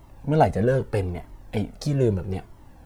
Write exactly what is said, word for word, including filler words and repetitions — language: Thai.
เมื่อไหร่จะเลิกเป็นเนี่ยไอ้ขี้ลืมแบบเนี้ย